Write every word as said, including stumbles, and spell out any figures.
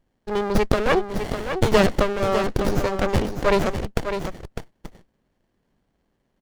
mismo se toman y ya toman la posición también, por eso, por eso.